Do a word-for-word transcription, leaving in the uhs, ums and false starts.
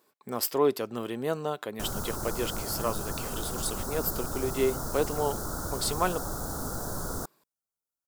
настроить одновременно. Конечно, у техподдержки сразу таких ресурсов нет, столько людей. Поэтому максимально